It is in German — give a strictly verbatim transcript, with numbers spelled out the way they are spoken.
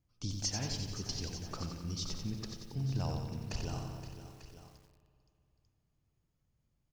Die Zeichenkodierung kommt nicht mit Umlauten klar.